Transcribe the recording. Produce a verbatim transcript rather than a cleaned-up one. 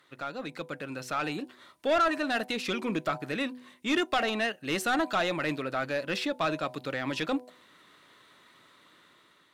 வைக்கப்பட்டிருந்த சாலையில் போராளிகள் நடத்திய ஷெல் குண்டு தாக்குதலில் இரு படையினர் லேசான காயம் அடைந்துள்ளதாக ரஷ்ய பாதுகாப்புத்துறை அமைச்சகம்